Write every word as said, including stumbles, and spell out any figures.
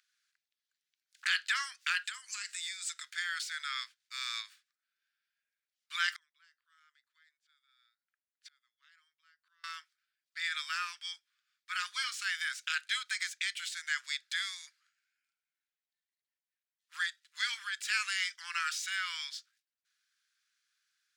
I don't I don't like to use the comparison of of black on black crime equating to the to the white on black crime being allowable. But I will say this, I do think it's interesting that we do re, will retaliate on ourselves